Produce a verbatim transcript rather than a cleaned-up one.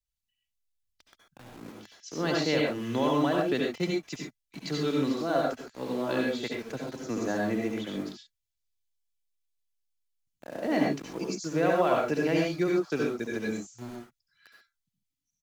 O zaman şey yapın. Normal böyle tek tip iç huzurunuzla artık o zaman öyle bir şekilde takılırsınız yani ne demiş oluyoruz. Yani X veya vardır ya yoktur dediniz.